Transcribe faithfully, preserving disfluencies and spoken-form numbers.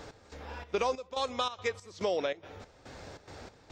that on the bond markets this morning,